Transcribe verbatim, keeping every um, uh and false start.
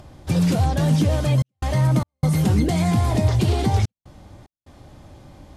この夢